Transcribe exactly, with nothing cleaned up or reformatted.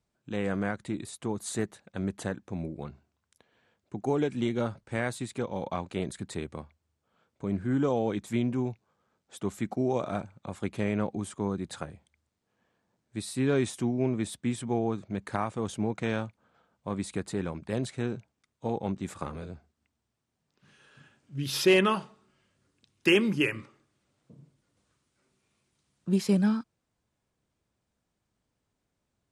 lagde jeg mærke til et stort sæt af metal på muren. På gulvet ligger persiske og afghanske tæpper. På en hylde over et vindue står figurer af afrikanere udskåret i træ. Vi sidder i stuen ved spisebordet med kaffe og småkager, og vi skal tale om danskhed og om de fremmede. Vi sender dem hjem. Vi sender